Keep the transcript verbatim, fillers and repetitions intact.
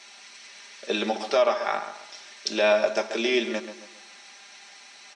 المقترحة لتقليل من